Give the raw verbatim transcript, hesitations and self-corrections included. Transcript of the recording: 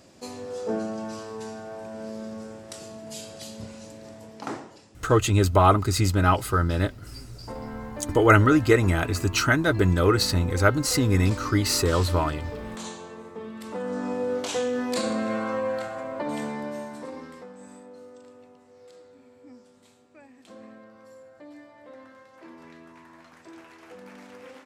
Approaching his bottom because he's been out for a minute. But what I'm really getting at is the trend I've been noticing is I've been seeing an increased sales volume.